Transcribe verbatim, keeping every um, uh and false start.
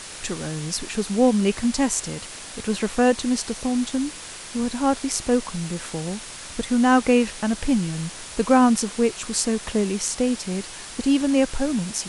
to Rose, which was warmly contested. It was referred to Mister Thornton, who had hardly spoken before, but who now gave an opinion, the grounds of which were so clearly stated that even the opponents